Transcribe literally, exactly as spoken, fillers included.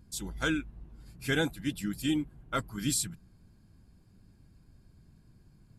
سوحل كرانت فيديوتين اكو ذي سبت